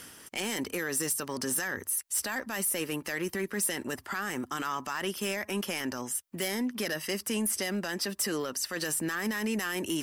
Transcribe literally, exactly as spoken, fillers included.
and irresistible desserts. Start by saving thirty-three percent with Prime on all body care and candles. Then get a fifteen stem bunch of tulips for just nine ninety-nine each.